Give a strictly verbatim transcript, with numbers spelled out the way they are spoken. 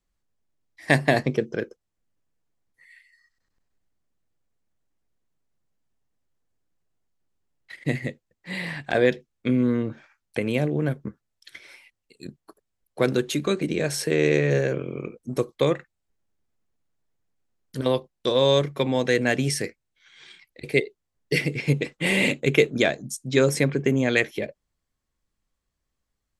Qué entrete. A ver, mm, tenía algunas. Cuando chico quería ser doctor, no doctor como de narices. Es que, es que ya, yo siempre tenía alergia.